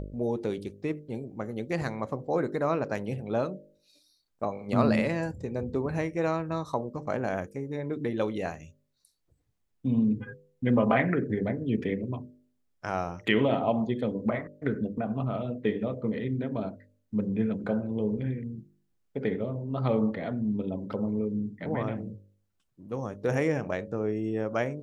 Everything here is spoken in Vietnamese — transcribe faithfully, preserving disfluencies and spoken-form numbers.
mua từ trực tiếp, những mà những cái thằng mà phân phối được cái đó là toàn những thằng lớn, còn nhỏ ừ. lẻ thì nên tôi mới thấy cái đó nó không có phải là cái, cái nước đi lâu dài. Ừ. Nhưng mà bán được thì bán nhiều tiền đúng không? À. Kiểu là ông chỉ cần bán được một năm đó hả, tiền đó tôi nghĩ nếu mà mình đi làm công ăn lương cái, cái tiền đó nó hơn cả mình làm công ăn lương cả mấy năm. Đúng rồi, tôi thấy thằng bạn tôi bán